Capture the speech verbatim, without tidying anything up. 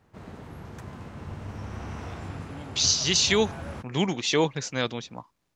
貔貅、鲁鲁修，类似那个东西吗？